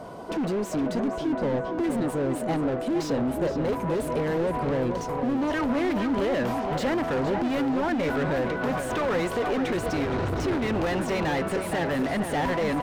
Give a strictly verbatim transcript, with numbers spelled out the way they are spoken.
Introduce you to the people, businesses, and locations that make this area great. No matter where you live, Jennifer will be in your neighborhood with stories that interest you. Tune in Wednesday nights at seven and Saturday and